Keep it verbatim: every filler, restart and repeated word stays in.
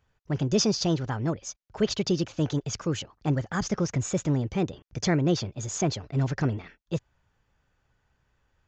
When conditions change without notice, quick strategic thinking is crucial, and with obstacles consistently impending, determination is essential in overcoming them. It's